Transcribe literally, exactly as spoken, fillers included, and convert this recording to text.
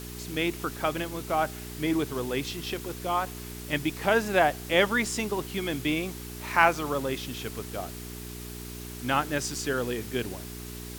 It's made for covenant with God, made with relationship with God. And because of that, every single human being has a relationship with God. Not necessarily a good one.